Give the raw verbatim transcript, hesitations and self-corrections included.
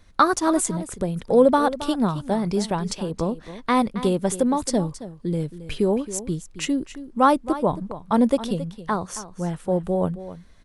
Aunt Alison explained all about King Arthur and his round table and gave us the motto, live pure, speak truth, right the wrong, honour the king, else wherefore born.